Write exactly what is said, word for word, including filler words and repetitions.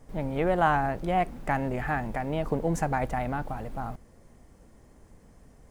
อย่างนี้เวลาแยกกันหรือห่างกันเนี่ยคุณอุ้มสบายใจมากกว่าหรือเปล่า